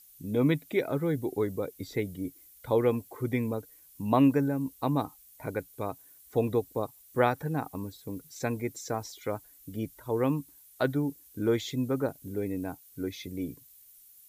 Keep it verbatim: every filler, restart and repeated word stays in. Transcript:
ꯅꯨꯃꯤꯠꯀꯤ ꯑꯔꯣꯏꯕ ꯑꯣꯏꯕ ꯏꯁꯩꯒꯤ ꯊꯧꯔꯝ ꯈꯨꯗꯤꯡꯃꯛ ꯃꯪꯒꯂꯝ ꯑꯃ ꯊꯥꯒꯠꯄ ꯐꯣꯡꯗꯣꯛꯄ, ꯄ꯭ꯔꯥꯔꯊꯅꯥ ꯑꯃꯁꯨꯡ ꯁꯪꯒꯤꯠ ꯁꯥꯁꯇ꯭ꯔꯒꯤ ꯊꯧꯔꯝ ꯑꯗꯨ ꯂꯣꯏꯁꯤꯟꯕꯒ ꯂꯣꯏꯅꯅ ꯂꯣꯏꯁꯤꯜꯂꯤ꯫